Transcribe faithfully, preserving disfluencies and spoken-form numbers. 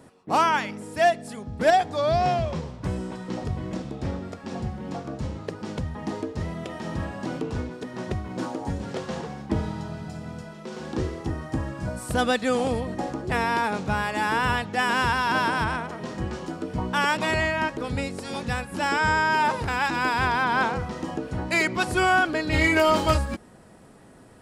Alright, set to Bego. Sabado na barada Agarera comisu dançar E passou a menino